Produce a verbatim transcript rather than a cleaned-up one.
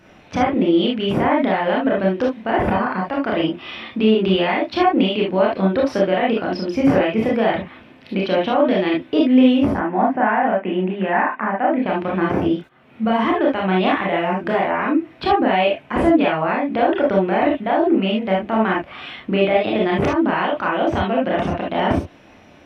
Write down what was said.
Chutney bisa dalam berbentuk basah atau kering. Di India, chutney dibuat untuk segera dikonsumsi selagi segar. Dicocol dengan idli, samosa, roti India, atau dicampur nasi. Bahan utamanya adalah garam, cabai, asam jawa, daun ketumbar, daun mint, dan tomat. Bedanya dengan sambal, kalau sambal berasa pedas,